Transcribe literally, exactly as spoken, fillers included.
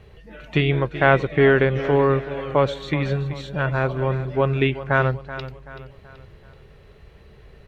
The team has appeared in four postseasons and has won one league pennant.